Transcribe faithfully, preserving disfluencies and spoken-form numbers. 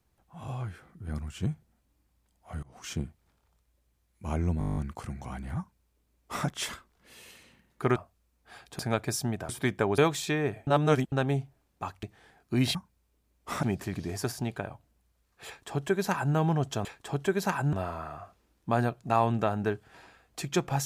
아, 왜 안 오지? 아유, 혹시 말로만 그런 거 아니야? 하차. 그렇 저 생각했습니다. 할 수도 있다고. 저 역시 남널 남이 막 의심이 들기도 했었으니까요. 저쪽에서 안 나오면 어쩌나. 저쪽에서 안 나. 만약 나온다 한들 직접 봤